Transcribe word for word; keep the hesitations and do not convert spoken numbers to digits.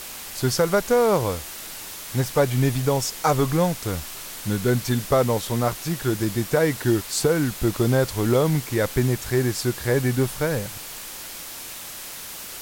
Ce Salvatore, n'est-ce pas d'une évidence aveuglante? Ne donne-t-il pas dans son article des détails que seul peut connaître l'homme qui a pénétré les secrets des deux frères?